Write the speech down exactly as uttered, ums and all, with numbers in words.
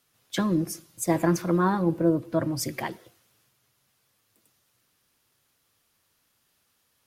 Jones se ha transformado en un productor musical.